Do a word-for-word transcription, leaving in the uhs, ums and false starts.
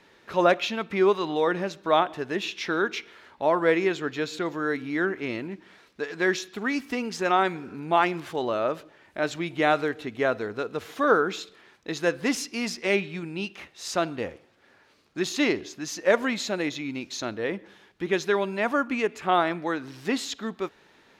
collection of people that the Lord has brought to this church already as we're just over a year in. There's three things that I'm mindful of as we gather together. The, the first is that this is a unique Sunday. This is. This every Sunday is a unique Sunday because there will never be a time where this group of